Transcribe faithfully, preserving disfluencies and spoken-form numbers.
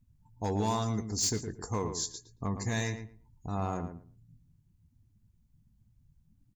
along the Pacific coast, okay? Uh,